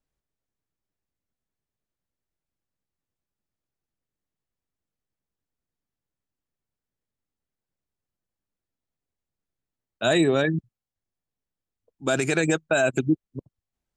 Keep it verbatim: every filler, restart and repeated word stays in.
ايوه ايوه. بعد كده جاب في الجول.